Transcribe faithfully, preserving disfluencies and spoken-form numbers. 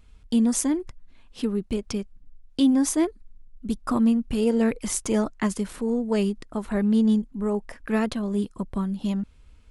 "Innocent?" he repeated. "Innocent?" becoming paler still as the full weight of her meaning broke gradually upon him.